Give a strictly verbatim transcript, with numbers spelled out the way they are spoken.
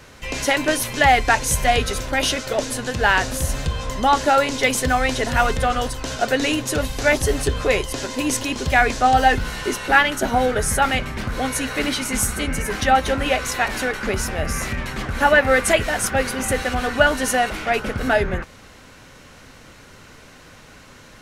Tempers flared backstage as pressure got to the lads. Mark Owen, Jason Orange and Howard Donald are believed to have threatened to quit, but Peacekeeper Gary Barlow is planning to hold a summit once he finishes his stint as a judge on the X Factor at Christmas. However, a Take That spokesman said they're on a well-deserved break at the moment.